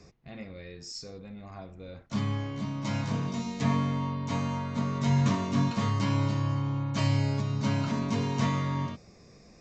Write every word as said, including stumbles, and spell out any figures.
Anyways, so then you'll have the...